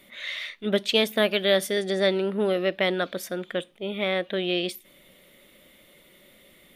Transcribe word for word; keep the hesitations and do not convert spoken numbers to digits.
बच्चियाँ इस तरह के ड्रेसेस डिज़ाइनिंग हुए हुए पहनना पसंद करती हैं, तो ये इस